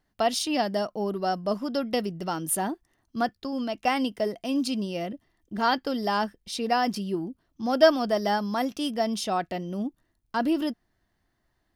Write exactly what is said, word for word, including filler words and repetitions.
ಪರ್ಷಿಯಾದ ಓರ್ವ ಬಹುದೊಡ್ಡ ವಿದ್ವಾಂಸ ಮತ್ತು mechanical engineer Fathullah ಶಿರಾಝಿಯು ಮೊದಮೊದಲ multi-gun shot ಅನ್ನು ಅಭಿವೃದ್ಧಿಪಡಿಸಿದನು.